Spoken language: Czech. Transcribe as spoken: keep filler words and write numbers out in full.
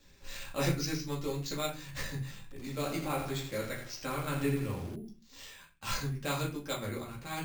Ale protože jsem o tom třeba, když byla i pártoška, tak stál nade mnou a vytáhl tu kameru a natáčel